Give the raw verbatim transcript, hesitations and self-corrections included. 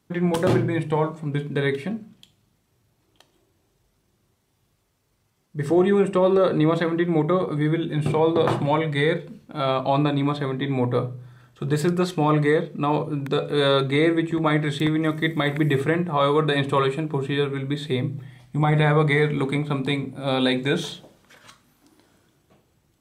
motor will be installed from this direction. Before you install the NEMA seventeen motor, we will install the small gear uh, on the NEMA seventeen motor. So this is the small gear. Now the uh, gear which you might receive in your kit might be different. However, the installation procedure will be same. You might have a gear looking something uh, like this.